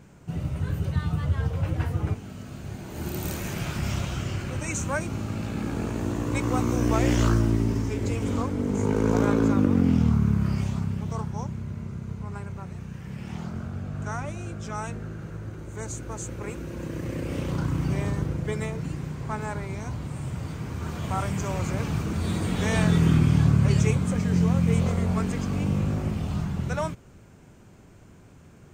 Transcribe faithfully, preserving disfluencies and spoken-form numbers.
Today's ride, Click one two five kay James to. Maraming sama. Motor ko. Ang line up natin. Kay John Vespa Spring. Then Benelli Panarea. Parang Joseph. Then kay James as usual. Daily one sixty. Dalawang